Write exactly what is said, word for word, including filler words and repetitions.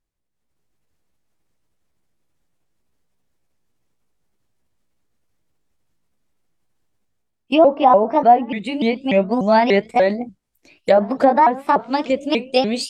Yok ya, o kadar gücün yetmiyor, bunlar yeterli. Ya bu kadar sapmak etmek demiş